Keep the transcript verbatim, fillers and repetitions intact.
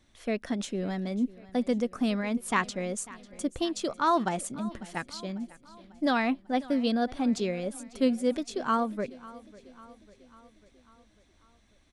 fair countrywomen, like the declaimer and satirist, to paint you all vice and imperfection, nor, like the venal panegyrist, to exhibit you all virtue.